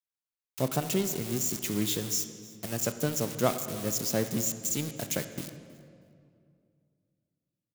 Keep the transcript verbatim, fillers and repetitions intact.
For countries in these situations, an acceptance of drugs in their societies seemed attractive.